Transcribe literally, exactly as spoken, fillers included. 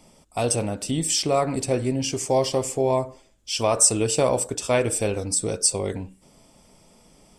Alternativ schlagen italienische Forscher vor, schwarze Löcher auf Getreidefeldern zu erzeugen.